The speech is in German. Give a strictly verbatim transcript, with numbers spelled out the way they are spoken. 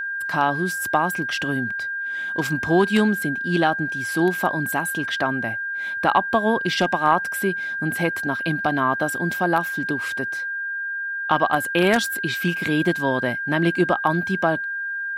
K-Haus zu Basel geströmt. Auf dem Podium sind einladende Sofa und Sessel gestanden. Der Apero war schon bereit und es hat nach Empanadas und Falafel duftet. Aber als erstes ist viel geredet worden, nämlich über Antibal-